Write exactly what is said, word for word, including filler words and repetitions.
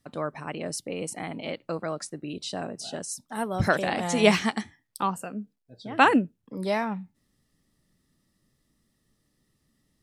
outdoor patio space, and it overlooks the beach, so it's wow. just I love perfect. Yeah, awesome. That's yeah. fun. Yeah.